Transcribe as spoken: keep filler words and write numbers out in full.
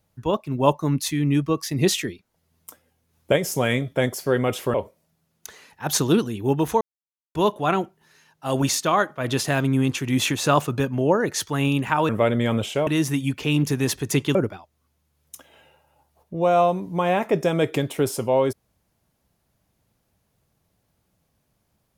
book, and welcome to New Books in History. Thanks, Lane. Thanks very much for... Oh. Absolutely. Well, before the book, why don't uh, we start by just having you introduce yourself a bit more, explain how it invited me on the show. It is that you came to this particular about. Well, my academic interests have always